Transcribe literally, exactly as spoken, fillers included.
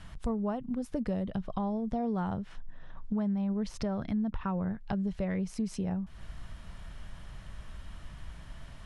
For what was the good of all their love when they were still in the power of the fairy Soussio?